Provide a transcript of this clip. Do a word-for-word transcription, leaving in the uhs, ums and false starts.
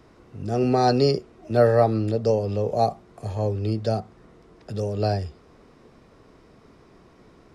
Nangmah nih na ram na dawh lo ah aho nih dah a dawh lai?